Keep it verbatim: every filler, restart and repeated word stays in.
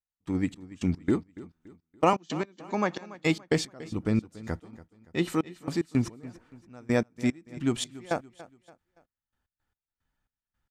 του Διοικητικού Συμβουλίου. Πράγμα που σημαίνει ότι ακόμα και αν έχει πέσει το πενήντα τοις εκατό, έχει φροντίσει αυτή τη συμφωνία να διατηρεί την πλειοψηφία